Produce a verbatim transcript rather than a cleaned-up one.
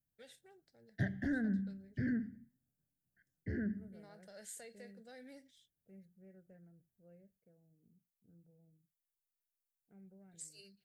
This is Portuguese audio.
Mas pronto, olha, pode fazer. Nota, aceita que dói menos. Tens de ver o Demon Slayer, que é um, um bom. É um bom anime. Sim.